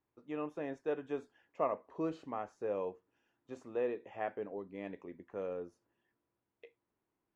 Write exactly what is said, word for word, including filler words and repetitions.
You know what I'm saying? Instead of just trying to push myself, just let it happen organically, because